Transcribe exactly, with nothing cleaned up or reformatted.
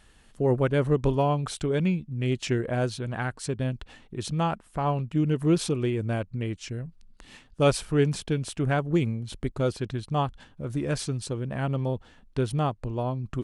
For whatever belongs to any nature as an accident is not found universally in that nature. Thus, for instance, to have wings, because it is not of the essence of an animal, does not belong to